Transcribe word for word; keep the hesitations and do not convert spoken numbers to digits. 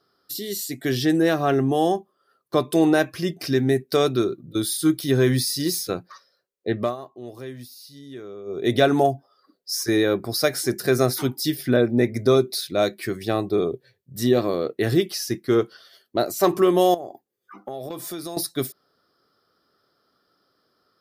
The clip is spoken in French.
Si, c'est que généralement, quand on applique les méthodes de ceux qui réussissent, eh ben, on réussit euh, également. C'est pour ça que c'est très instructif l'anecdote là que vient de dire euh, Eric, c'est que bah, simplement en refaisant ce que